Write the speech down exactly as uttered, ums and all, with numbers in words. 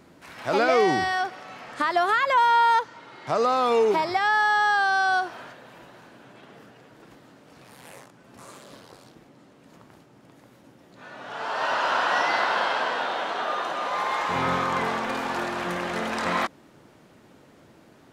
Hello. Hello, hello. Hello. Hello.